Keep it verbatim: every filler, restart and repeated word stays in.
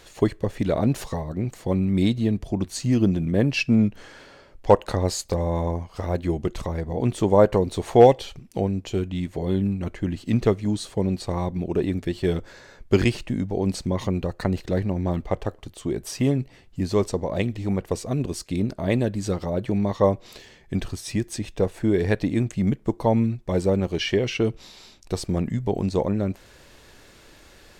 furchtbar viele Anfragen von medienproduzierenden Menschen, Podcaster, Radiobetreiber und so weiter und so fort. Und äh, die wollen natürlich Interviews von uns haben oder irgendwelche Berichte über uns machen. Da kann ich gleich noch mal ein paar Takte zu erzählen. Hier soll es aber eigentlich um etwas anderes gehen. Einer dieser Radiomacher interessiert sich dafür. Er hätte irgendwie mitbekommen bei seiner Recherche, dass man über unser Online